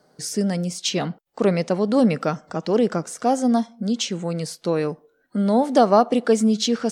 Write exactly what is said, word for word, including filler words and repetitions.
сына ни с чем, кроме того домика, который, как сказано, ничего не стоил. Но вдова-приказничиха